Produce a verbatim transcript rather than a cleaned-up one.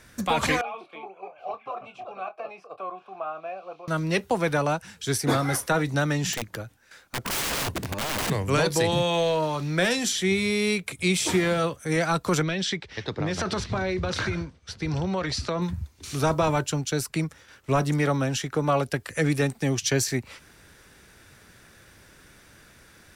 Páči. Odborníčku na tenis, ktorú tu máme, lebo... Nám nepovedala, že si máme staviť na menšíka. Ako... No, lebo menšík išiel, je akože menšík, mne sa to spája iba s tým, s tým humoristom, zabávačom českým, Vladimírom Menšíkom, ale tak evidentne už Česi